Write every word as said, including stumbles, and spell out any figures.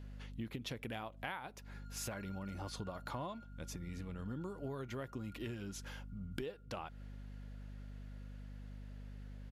You can check it out at Saturday Morning Hustle dot com. That's an easy one to remember. Or a direct link is bit dot